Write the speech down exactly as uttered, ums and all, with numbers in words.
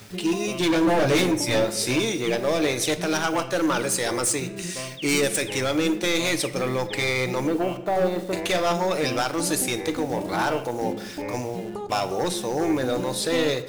Aquí llegando a Valencia, sí, llegando a Valencia están las aguas termales, se llama así, y efectivamente es eso, pero lo que no me gusta es, es que abajo el barro se siente como raro, como, como baboso, húmedo, no sé,